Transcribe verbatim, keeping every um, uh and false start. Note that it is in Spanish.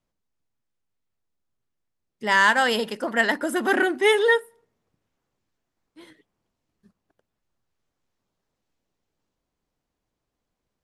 Claro, y hay que comprar las cosas para romperlas.